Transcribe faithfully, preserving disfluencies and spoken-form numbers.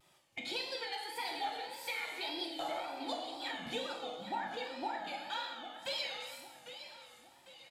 I can't believe it necessarily wasn't sassy. I mean, looking at beautiful, work it, work it up.